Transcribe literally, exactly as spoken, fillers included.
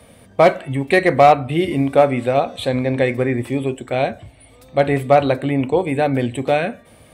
But UK के बाद भी इनका वीज़ा शेंगन का एक बार रिफ्यूज़ हो चुका है, बट इस बार लकीली इनको वीज़ा मिल चुका है।